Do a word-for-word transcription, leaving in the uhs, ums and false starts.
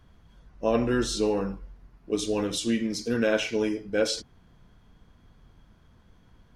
Anders Zorn was one of Sweden's internationally best